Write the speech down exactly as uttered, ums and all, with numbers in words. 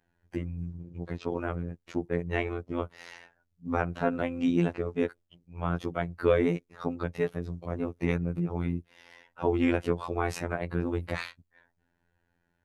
tìm một cái chỗ nào để chụp để nhanh được. Nhưng mà bản thân anh nghĩ là kiểu việc mà chụp ảnh cưới ấy, không cần thiết phải dùng quá nhiều tiền, bởi vì hồi hầu như là kiểu không ai xem lại ảnh cưới của mình cả.